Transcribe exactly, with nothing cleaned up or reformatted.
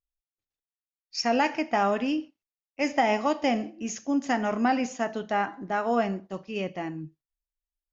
Salaketa hori ez da egoten hizkuntza normalizatuta dagoen tokietan.